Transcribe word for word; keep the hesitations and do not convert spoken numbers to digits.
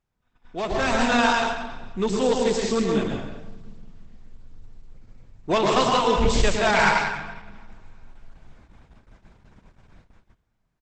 وفهم نصوص السنة والخطأ في الشفاعة